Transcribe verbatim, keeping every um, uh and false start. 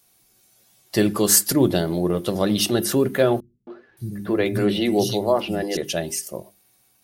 Tylko z trudem uratowaliśmy córkę, której groziło poważne niebezpieczeństwo